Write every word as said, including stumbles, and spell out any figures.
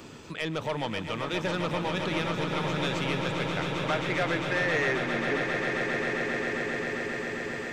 El mejor momento, nos dices el mejor momento y ya nos centramos en el siguiente espectáculo. Básicamente...